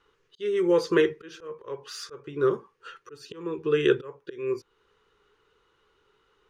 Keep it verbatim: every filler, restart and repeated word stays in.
Here he was made Bishop of Sabina, presumably adopting